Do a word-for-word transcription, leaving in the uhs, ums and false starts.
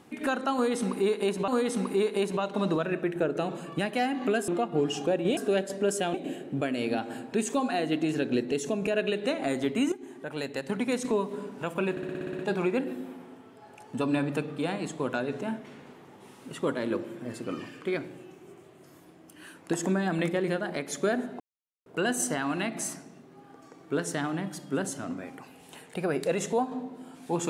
करता हूँ इस इस बात इस, इस बात को मैं दोबारा रिपीट करता हूँ। यहाँ क्या है, प्लस का होल स्क्वायर, ये तो एक्स प्लस सेवन बनेगा। तो इसको हम एज इट इज रख लेते हैं, इसको हम क्या रख लेते हैं, एज इट इज रख लेते हैं। तो ठीक है, इसको रफ कर लेते हैं थोड़ी देर। जो हमने अभी तक किया है इसको हटा देते हैं, इसको हटा लो, ऐसे कर लो, ठीक है। तो इसको मैं हमने क्या लिखा था, x square plus seven x plus seven x plus seven by two, ठीक है भाई। और इसको वो